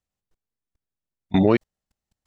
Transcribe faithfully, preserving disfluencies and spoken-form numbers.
Muy